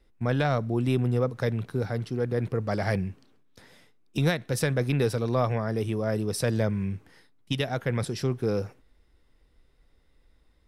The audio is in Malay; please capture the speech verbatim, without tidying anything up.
malah boleh menyebabkan kehancuran dan perbalahan. Ingat pesan baginda sallallahu alaihi wasallam, tidak akan masuk syurga